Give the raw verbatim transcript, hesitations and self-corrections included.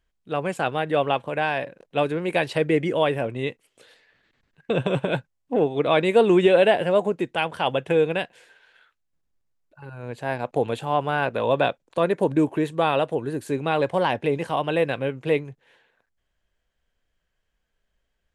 เราไม่สามารถยอมรับเขาได้เราจะไม่มีการใช้เบบี้ออยล์แถวนี้โอ้โหคุณออยนี่ก็รู้เยอะนะแต่ว่าคุณติดตามข่าวบันเทิงนะเออใช่ครับผมมาชอบมากแต่ว่าแบบตอนที่ผมดูคริสบราวน์แล้วผมรู้สึกซึ้งมากเลยเพราะหลายเพลงที่เขาเอามาเล่นอ่ะมันเป็นเพลง